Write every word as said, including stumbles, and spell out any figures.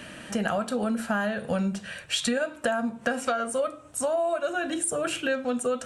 den Autounfall und stirbt. Das war so, so, das war nicht so schlimm und so